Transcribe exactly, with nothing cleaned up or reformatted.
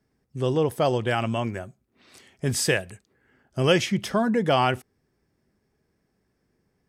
the little fellow down among them, and said, "Unless you turn to God